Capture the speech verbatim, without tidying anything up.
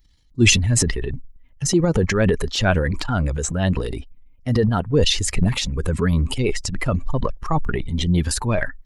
Lucian hesitated, as he rather dreaded the chattering tongue of his landlady, and did not wish his connection with the Vrain case to become public property in Geneva Square.